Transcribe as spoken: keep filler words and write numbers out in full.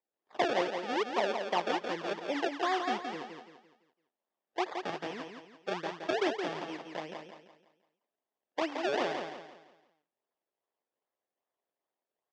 Seven hundred in the thousand suit. Six seven in the hundred value point. And more.